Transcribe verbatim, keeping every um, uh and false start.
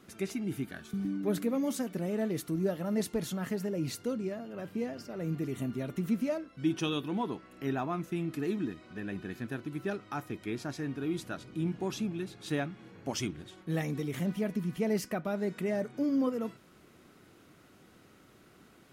¿Qué significa eso? Pues que vamos a traer al estudio a grandes personajes de la historia gracias a la inteligencia artificial. Dicho de otro modo, el avance increíble de la inteligencia artificial hace que esas entrevistas imposibles sean posibles. La inteligencia artificial es capaz de crear un modelo